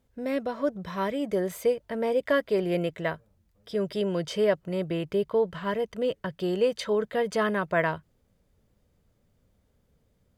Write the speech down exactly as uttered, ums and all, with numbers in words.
मैं बहुत भारी दिल से अमेरिका के लिए निकला क्योंकि मुझे अपने बेटे को भारत में अकेले छोड़ कर जाना पड़ा।